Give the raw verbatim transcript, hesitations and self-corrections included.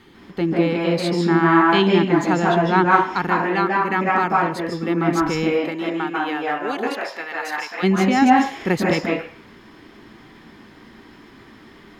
Entenc que és una eina que ens ha d'ajudar a regular gran part dels problemes que tenim a dia d'avui respecte de les freqüències, respecte